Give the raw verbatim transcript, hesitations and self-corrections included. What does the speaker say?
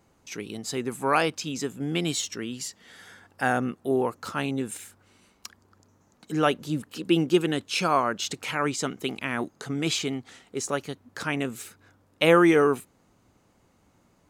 And so the varieties of ministries um, or kind of like you've been given a charge to carry something out. Commission is like a kind of area of